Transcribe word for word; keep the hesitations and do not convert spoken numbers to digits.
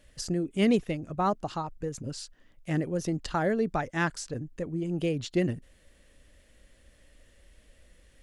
knew anything about the hop business, and it was entirely by accident that we engaged in it.